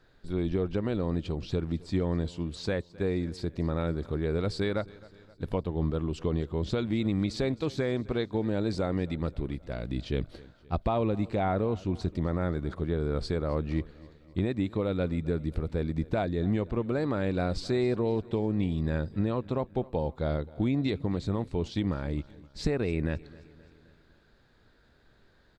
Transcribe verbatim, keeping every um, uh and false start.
di Giorgia Meloni. C'è un servizione sul sette, il settimanale del Corriere della Sera, le foto con Berlusconi e con Salvini. Mi sento sempre come all'esame di maturità, dice. A Paola Di Caro, sul settimanale del Corriere della Sera oggi in edicola, la leader di Fratelli d'Italia. Il mio problema è la serotonina, ne ho troppo poca, quindi è come se non fossi mai serena.